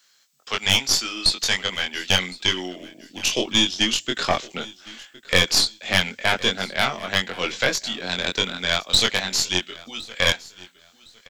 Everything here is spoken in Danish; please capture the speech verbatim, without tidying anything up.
på den ene side, så tænker man jo, jamen det er jo utroligt livsbekræftende, at han er den han er, og han kan holde fast i, at han er den han er, og så kan han slippe ud af